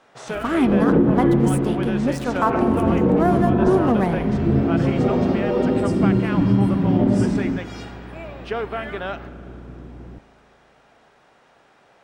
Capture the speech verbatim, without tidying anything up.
If I am not much mistaken, Mister Hopkins may throw the boomerang. And he's not to be able to come back out for the Bulls this evening. Joe Vanginer